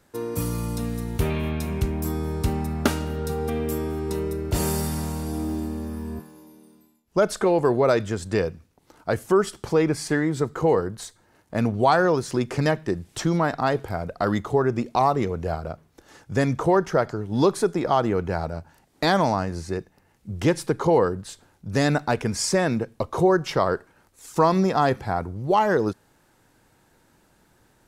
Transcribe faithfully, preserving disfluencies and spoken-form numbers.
Let's go over what I just did. I first played a series of chords and wirelessly connected to my iPad. I recorded the audio data. Then Chord Tracker looks at the audio data, analyzes it, gets the chords. Then I can send a chord chart from the iPad wireless.